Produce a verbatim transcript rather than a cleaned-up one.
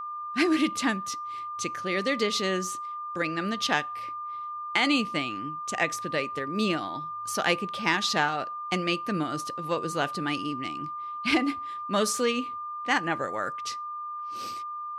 I would attempt to clear their dishes, bring them the check, anything to expedite their meal so I could cash out and make the most of what was left of my evening. And mostly, that never worked.